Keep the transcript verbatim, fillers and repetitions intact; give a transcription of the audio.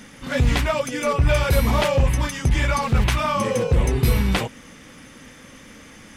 And you know you don't love them hoes when you get on the floor.